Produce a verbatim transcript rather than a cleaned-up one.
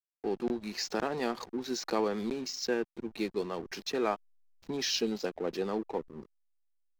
Po długich staraniach uzyskałem miejsce drugiego nauczyciela w niższym zakładzie naukowym.